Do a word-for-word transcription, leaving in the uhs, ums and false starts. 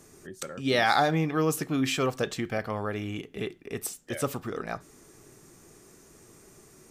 reset our yeah piece. I mean realistically we showed off that two pack already. It, it's yeah. it's up for pre-order now.